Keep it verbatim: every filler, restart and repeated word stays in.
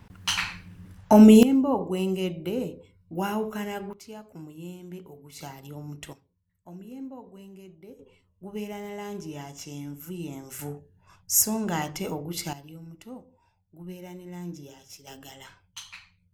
Omuyembe ogwengedde gwawukana gutya ku muyembe ogukyali omuto? Omuyembe ogwengedde gubeera na langi ya kyenvuyenvu so ng'ate ogukyali omuto gubeera ne langi ya kiragala.